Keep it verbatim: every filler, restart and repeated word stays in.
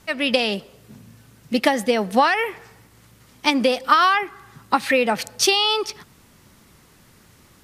every day because they were and they are afraid of change,